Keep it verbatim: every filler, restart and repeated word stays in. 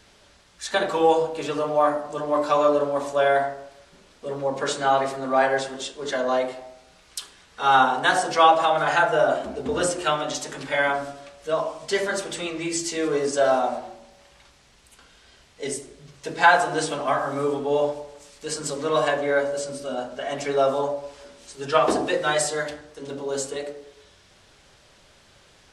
It's kind of cool. Gives you a little more, little more color, a little more flair, a little more personality from the riders, which which I like. Uh, and that's the drop helmet. I have the the ballistic helmet just to compare them. The difference between these two is uh, is the pads on this one aren't removable. This one's a little heavier. This one's the the entry level. So the drop's a bit nicer than the ballistic.